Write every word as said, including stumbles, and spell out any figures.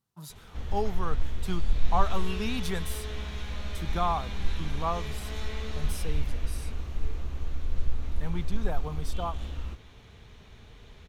over to our allegiance to God who loves and saves us. And we do that when we stop